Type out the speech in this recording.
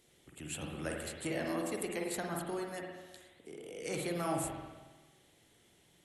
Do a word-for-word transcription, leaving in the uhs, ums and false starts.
ο κ. Σαδουλάκης. Και αναρωτιέται κανείς αν αυτό είναι, έχει ένα όφελο.